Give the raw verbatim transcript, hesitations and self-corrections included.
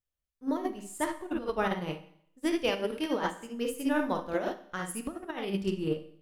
মই বিশ্বাস কৰিব পৰা নাই যে তেওঁলোকে ৱাশ্বিং মেচিনৰ মটৰত আজীৱন ৱাৰেণ্টি দিয়ে।